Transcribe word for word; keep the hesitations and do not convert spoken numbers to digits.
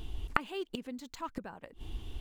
I hate even to talk about it.